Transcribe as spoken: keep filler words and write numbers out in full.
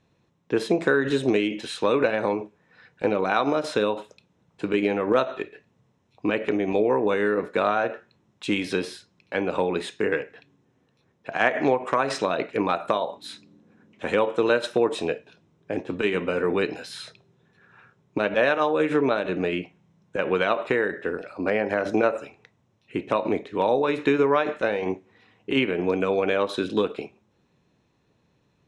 This encourages me to slow down and allow myself to be interrupted, making me more aware of God, Jesus, and the Holy Spirit. To act more Christ-like in my thoughts, to help the less fortunate, and to be a better witness. My dad always reminded me that without character, a man has nothing. He taught me to always do the right thing, even when no one else is looking.